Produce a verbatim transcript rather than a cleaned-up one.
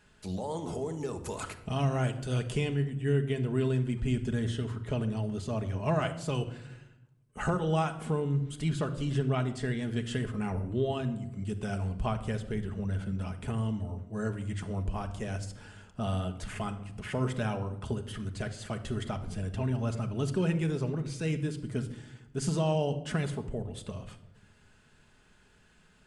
Longhorn Notebook. All right, uh, Cam, you're, you're again the real M V P of today's show for cutting all this audio. All right, so heard a lot from Steve Sarkisian, Rodney Terry, and Vic Schaefer in hour one. You can get that on the podcast page at horn f m dot com or wherever you get your Horn podcasts uh, to find the first hour clips from the Texas Fight Tour stop in San Antonio last night. But let's go ahead and get this. I wanted to say this because this is all transfer portal stuff.